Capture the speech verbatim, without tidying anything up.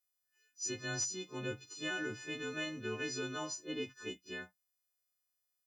C'est ainsi qu'on obtient le phénomène de résonance électrique.